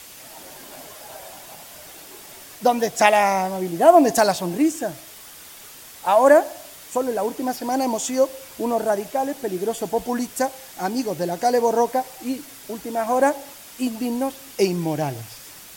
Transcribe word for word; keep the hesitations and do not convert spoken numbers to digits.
¿Dónde está la amabilidad? ¿Dónde está la sonrisa? Ahora, solo en la última semana hemos sido unos radicales, peligrosos populistas, amigos de la Kale Borroka y, últimas horas, indignos e inmorales.